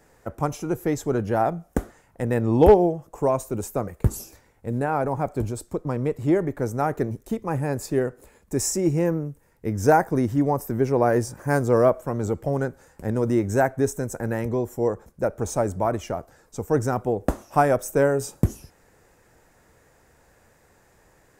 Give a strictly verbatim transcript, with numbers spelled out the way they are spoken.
A punch to the face with a jab, and then low cross to the stomach. And now I don't have to just put my mitt here, because now I can keep my hands here to see him exactly. He wants to visualize hands are up from his opponent and know the exact distance and angle for that precise body shot. So for example, high upstairs,